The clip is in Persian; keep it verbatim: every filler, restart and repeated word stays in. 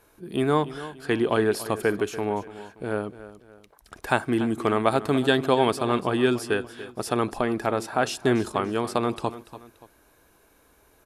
اینا خیلی آیلتس تافل به شما تحمیل میکنن و حتی میگن که آقا مثلا آیلتس مثلا پایین تر از هشت نمیخوایم یا مثلا تا